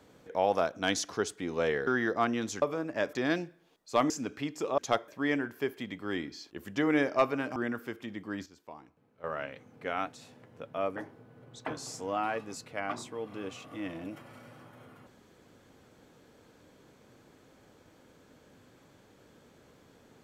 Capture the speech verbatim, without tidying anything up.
all that nice crispy layer. Your onions are oven at in. So I'm mixing the pizza up, tuck three hundred fifty degrees. If you're doing it oven at three hundred fifty degrees is fine. All right, got the oven. I'm just gonna slide this casserole dish in.